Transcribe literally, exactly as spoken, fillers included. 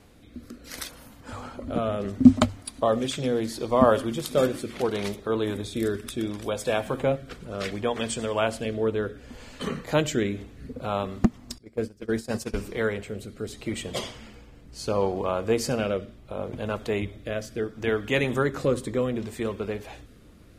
Um, our missionaries of ours, we just started supporting earlier this year to West Africa. Uh, we don't mention their last name or their country um, because it's a very sensitive area in terms of persecution. So uh, they sent out a, uh, an update. Asked, they're, they're getting very close to going to the field, but they've